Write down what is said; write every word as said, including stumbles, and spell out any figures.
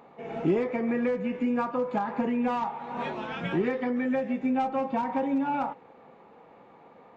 एक एमएलए जीतेगा तो क्या करेगा, एक एमएलए जीतेगा तो क्या करेगा।